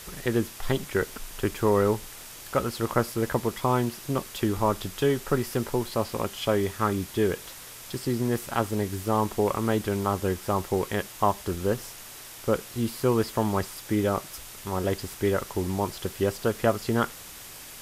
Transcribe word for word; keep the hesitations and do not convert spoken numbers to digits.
It is paint drip tutorial. Got this requested a couple of times, not too hard to do, pretty simple, so I thought I'd show you how you do it. Just using this as an example. I may do another example after this, but you saw this from my speed art, my latest speed art called Monster Fiesta. If you haven't seen that,